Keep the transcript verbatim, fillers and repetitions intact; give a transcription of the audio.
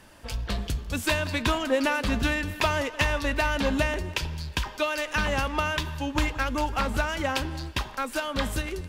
Myself be good and not to drill fight every down the land. Gonna I am man for we I go a Zion. And so me see